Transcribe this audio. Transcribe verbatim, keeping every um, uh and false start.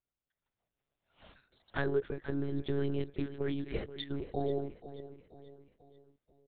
I would recommend doing it before you get too old.